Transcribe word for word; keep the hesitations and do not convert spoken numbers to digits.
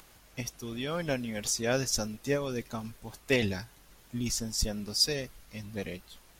Estudió en la Universidad de Santiago de Compostela, licenciándose en Derecho.